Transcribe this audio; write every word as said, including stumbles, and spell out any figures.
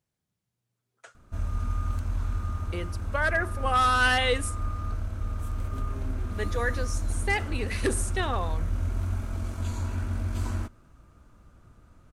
It's butterflies! But Georgia sent me this stone.